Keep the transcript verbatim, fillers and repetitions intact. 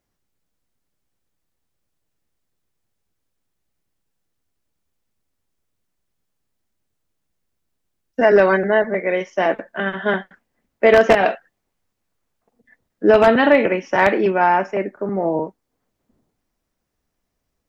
O sea, lo van a regresar, ajá. Pero, o sea, lo van a regresar y va a ser como,